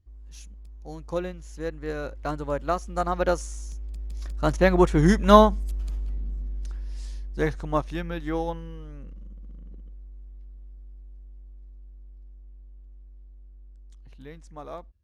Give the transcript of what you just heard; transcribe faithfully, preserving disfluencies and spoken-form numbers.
Und Collins werden wir dann soweit lassen. Dann haben wir das Transferangebot für Hübner. sechs Komma vier Millionen. Ich lehne es mal ab.